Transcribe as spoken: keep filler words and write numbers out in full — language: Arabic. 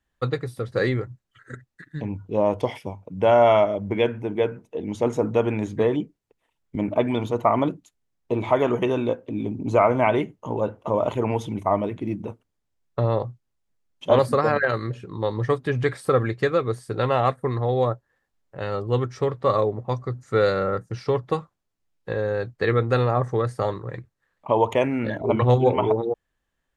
ديكستر تقريبا. انت تحفة ده، بجد بجد المسلسل ده بالنسبة لي من اجمل المسلسلات اللي اتعملت. الحاجة الوحيدة اللي, اللي مزعلاني عليه هو هو اخر موسم اللي اتعمل الجديد ده. اه. مش انا عارف الصراحه انت. يعني مش ما ما شفتش ديكستر قبل كده، بس اللي انا عارفه ان هو آه، ضابط شرطه او محقق في في الشرطه. آه، تقريبا ده اللي انا عارفه بس عنه يعني. هو كان، انا وان مش هو بدون ما وهو